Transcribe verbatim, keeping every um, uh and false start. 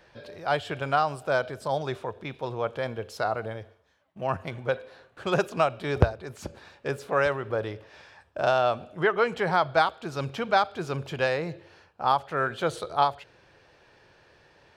I should announce that it's only for people who attended Saturday morning, but let's not do that. It's, it's for everybody. Um, we are going to have baptism, two baptism today, after just after.